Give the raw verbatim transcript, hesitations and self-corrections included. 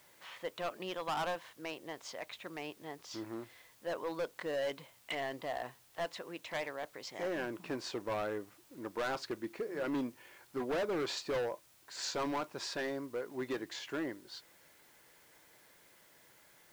that don't need a lot of maintenance, extra maintenance, mm-hmm. that will look good, and uh, that's what we try to represent. And can survive Nebraska, because, I mean, the weather is still somewhat the same, but we get extremes.